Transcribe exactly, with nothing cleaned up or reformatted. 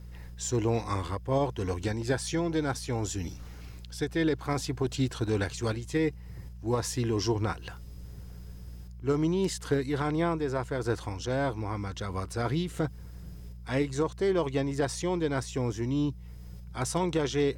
selon un rapport de l'Organisation des Nations Unies. C'étaient les principaux titres de l'actualité. Voici le journal. Le ministre iranien des Affaires étrangères, Mohammad Javad Zarif, a exhorté l'Organisation des Nations Unies à s'engager